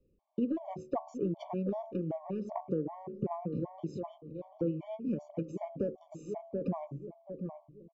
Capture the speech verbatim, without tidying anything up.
Even as stocks in China in the rest of the world plunge recently, the yen has extended its sector time.